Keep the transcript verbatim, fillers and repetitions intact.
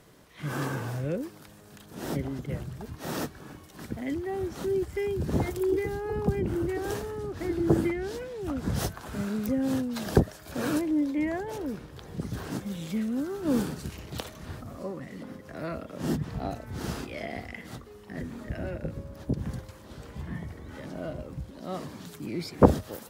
Hello? Hello? Hello, sweetie. Hello, hello, hello. Hello. Oh, hello. Hello. Oh, hello. Oh, yeah. Hello. Hello. Oh, beautiful.